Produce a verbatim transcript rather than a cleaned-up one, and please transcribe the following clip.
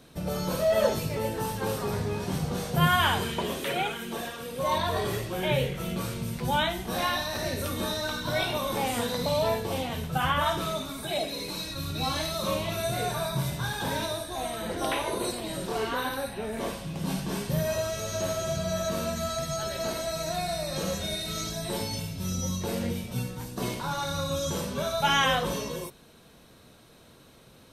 Five, six, seven, eight. One, two, three, and four, and five, six. One, and two, three, and four, and five. Five.